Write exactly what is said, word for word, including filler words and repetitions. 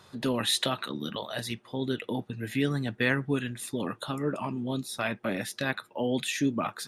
The door stuck a little as he pulled it open, revealing a bare wooden floor covered on one side by a stack of old shoeboxes.